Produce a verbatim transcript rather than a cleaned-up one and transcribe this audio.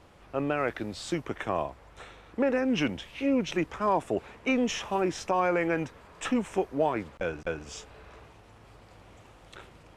American supercar. Mid-engined, hugely powerful, inch-high styling and two-foot wide.